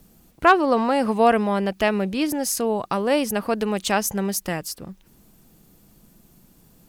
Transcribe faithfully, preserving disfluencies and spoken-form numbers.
Правило, ми говоримо на теми бізнесу, але й знаходимо час на мистецтво.